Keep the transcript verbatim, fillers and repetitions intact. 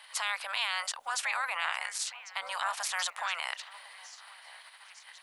Entire command was reorganized and new officers appointed.